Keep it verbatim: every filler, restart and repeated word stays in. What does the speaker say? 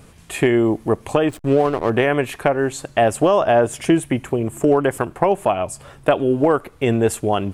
to replace worn or damaged cutters, as well as choose between four different profiles that will work in this one